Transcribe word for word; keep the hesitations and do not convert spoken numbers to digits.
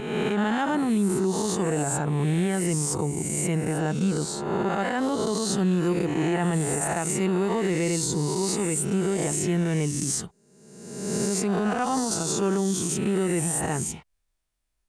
emanaban un influjo sobre las armonías de mis concupiscentes latidos, opacando todo sonido que pudiera manifestarse luego de ver el suntuoso vestido yaciendo en el piso. Nos encontrábamos a solo un suspiro de distancia.